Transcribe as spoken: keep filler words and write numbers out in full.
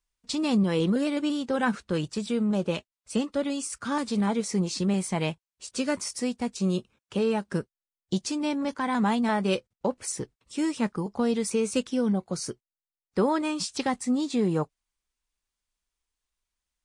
いちねんの エムエルビー ドラフトいち巡目でセントルイスカージナルスに指名され、しちがつついたちに契約。いちねんめからマイナーでオプスきゅうひゃくを超える成績を残す。同年しちがつにじゅうよっか。